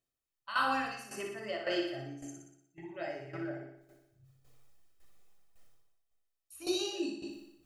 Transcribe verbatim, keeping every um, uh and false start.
Ah, bueno, listo, siempre diarreica, listo. Dejémoslo ahí, dejémoslo ahí. ¡Sí!